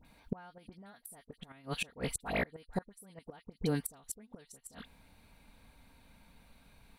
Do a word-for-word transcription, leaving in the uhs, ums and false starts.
While they did not set the Triangle Shirtwaist fire, they purposely neglected to install sprinkler systems.